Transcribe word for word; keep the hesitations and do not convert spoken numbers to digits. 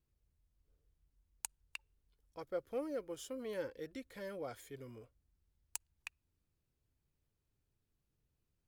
Ɔpɛpɔn yɛ bosome a edi kan wɔ afe no mu.